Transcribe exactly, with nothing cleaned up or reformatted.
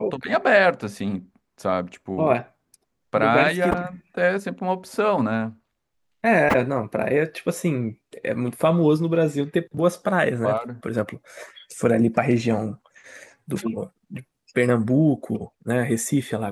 tô bem aberto, assim, sabe? Ó, Tipo, lugares que. praia é sempre uma opção, né? É, não, praia, tipo assim, é muito famoso no Brasil ter boas praias, né? Claro. Por exemplo, se for ali pra região do, de Pernambuco, né? Recife,